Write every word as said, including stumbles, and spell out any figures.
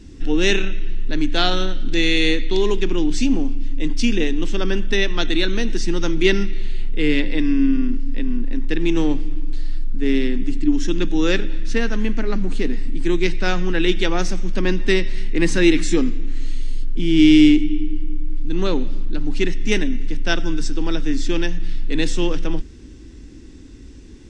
poder la mitad de todo lo que producimos en Chile, no solamente materialmente, sino también eh, en, en, en términos de distribución de poder, sea también para las mujeres. Y creo que esta es una ley que avanza justamente en esa dirección. Y, de nuevo, las mujeres tienen que estar donde se toman las decisiones, en eso estamos